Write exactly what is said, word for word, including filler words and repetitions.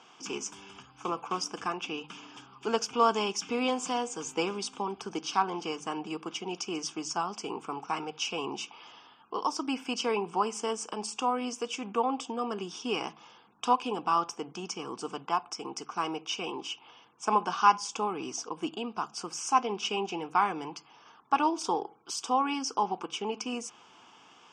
from across the country. We'll explore their experiences as they respond to the challenges and the opportunities resulting from climate change. We'll also be featuring voices and stories that you don't normally hear, talking about the details of adapting to climate change, some of the hard stories of the impacts of sudden change in environment, but also stories of opportunities